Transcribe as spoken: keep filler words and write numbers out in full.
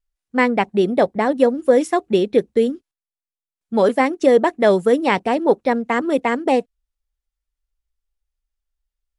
mang đặc điểm độc đáo giống với sóc đĩa trực tuyến. Mỗi ván chơi bắt đầu với nhà cái một trăm tám mươi tám bet.